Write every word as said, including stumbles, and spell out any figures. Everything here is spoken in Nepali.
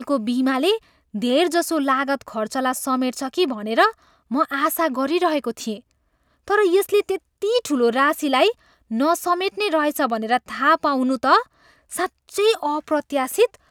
को बिमाले धेरजसो लागत खर्चलाई समेट्छ कि भनेर म आशा गरिरहेको थिएँ, तर यसले त्यति ठुलो राशीलाई नसमेट्ने रहेछ भनेर थाहा पाउनु त साँच्चै अप्रत्याशित